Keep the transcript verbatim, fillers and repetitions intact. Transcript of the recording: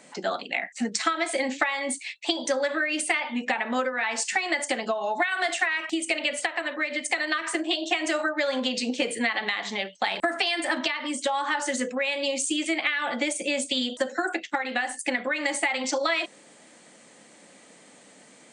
stability there. So the Thomas and Friends paint delivery set, we've got a motorized train that's going to go around the track. He's going to get stuck on the bridge. It's going to knock some paint cans over, really engaging kids in that imaginative play. For fans of Gabby's Dollhouse, there's a brand new season out. This is the, the perfect party bus. It's going to bring the setting to life.